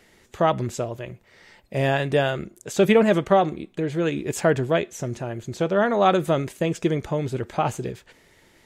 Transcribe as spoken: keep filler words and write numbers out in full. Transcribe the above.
problem solving. And um, so if you don't have a problem, there's really, it's hard to write sometimes. And so there aren't a lot of um, Thanksgiving poems that are positive.